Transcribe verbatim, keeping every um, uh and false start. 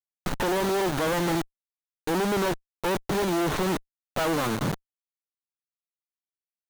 colonial government eliminate opium use in Taiwan.